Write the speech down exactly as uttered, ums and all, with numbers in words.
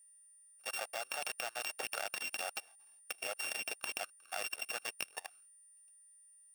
Der Verband hatte damals private Etaten, die Ärzte siedelten meist aus der Region.